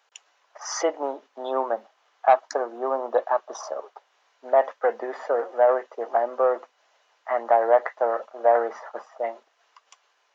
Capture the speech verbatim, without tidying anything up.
Sidney Newman, after viewing the episode, met producer Verity Lambert and director Waris Hussein.